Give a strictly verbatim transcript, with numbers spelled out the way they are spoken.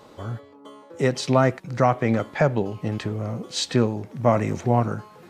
It's like dropping a pebble into a still body of water.